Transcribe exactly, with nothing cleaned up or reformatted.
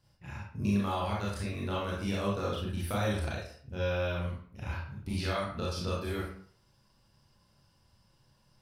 Ja, niet normaal hard dat ging dan met die auto's, met die veiligheid. Uh, ja, bizar dat ze dat durven.